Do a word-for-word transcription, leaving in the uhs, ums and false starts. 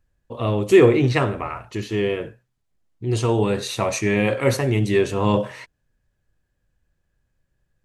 呃，我最有印象的吧，就是那时候我小学二三年级的时候，